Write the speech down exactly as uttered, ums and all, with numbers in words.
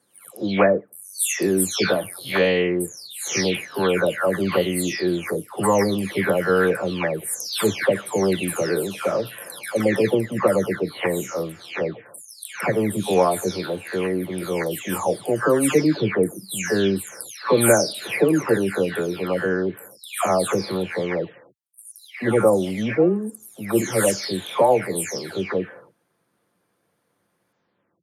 wet is the best way to make sure that everybody is like growing together and like respectful of each other and stuff. And like I think you brought up a good point of like cutting people off isn't necessarily even gonna like be helpful for everybody, because like there's from that same Twitter thread there's another uh, person was saying like, you know, the leaving wouldn't have actually solved anything, because like